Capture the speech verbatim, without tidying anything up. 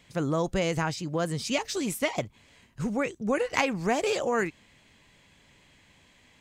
for Lopez, how she was. And she actually said, where, where did I read it or